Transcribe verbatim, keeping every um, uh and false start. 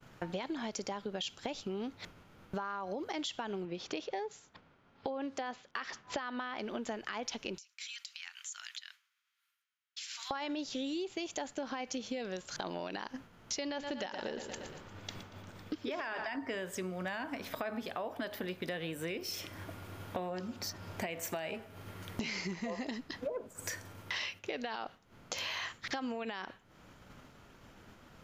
Wir werden heute darüber sprechen, warum Entspannung wichtig ist und das achtsamer in unseren Alltag integriert werden sollte. Ich freue mich riesig, dass du heute hier bist, Ramona. Schön, dass du da bist. Ja, danke, Simona. Ich freue mich auch natürlich wieder riesig. Und Teil zwei. Jetzt. Genau. Ramona,